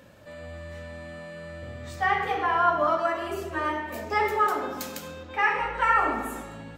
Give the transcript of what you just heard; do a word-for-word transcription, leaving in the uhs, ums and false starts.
Šta ti je baba govori, Smarte? Ten pound. Kakav pound?